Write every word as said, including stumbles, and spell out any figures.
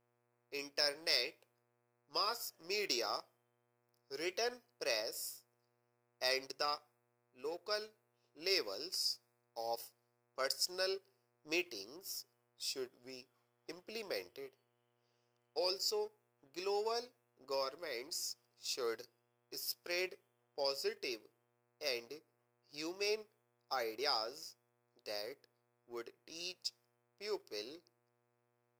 internet, mass media, written press, and the local levels of personal meetings should be implemented. Also, global governments should spread positive and humane ideas that would teach people